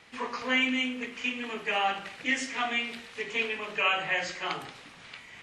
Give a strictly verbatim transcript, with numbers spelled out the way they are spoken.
proclaiming the kingdom of God is coming, the kingdom of God has come.